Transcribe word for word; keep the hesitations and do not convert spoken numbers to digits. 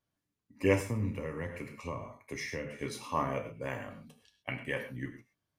Geffen directed Clarke to shed his hired band and get Newton.